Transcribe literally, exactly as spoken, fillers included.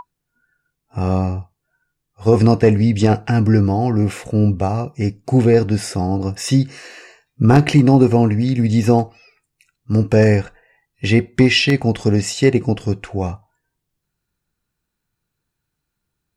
Ah, revenant à lui bien humblement, le front bas et couvert de cendres, si, m'inclinant devant lui, lui disant « Mon père, j'ai péché contre le ciel et contre toi.